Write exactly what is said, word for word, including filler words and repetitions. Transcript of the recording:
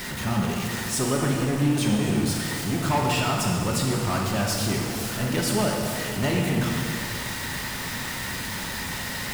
Comedy, celebrity interviews, or news, you call the shots on what's in your podcast queue. And guess what? Now you can...